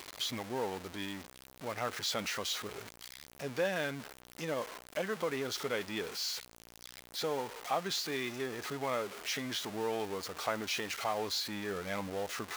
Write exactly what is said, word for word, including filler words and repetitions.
in the world to be one hundred percent trustworthy. And then, you know, everybody has good ideas. So obviously, if we want to change the world with a climate change policy or an animal welfare